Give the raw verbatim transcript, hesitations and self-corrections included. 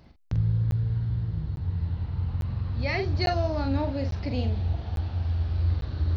Я сделала новый скрин.